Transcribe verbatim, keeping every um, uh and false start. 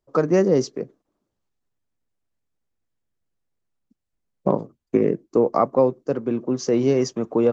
कर दिया जाए इस पे। ओके, तो आपका उत्तर बिल्कुल सही है, इसमें कोई